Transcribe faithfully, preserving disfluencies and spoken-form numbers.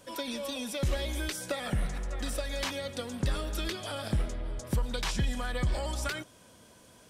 To you is a rising star. This I hear down down to you are. From the dream of the old sign.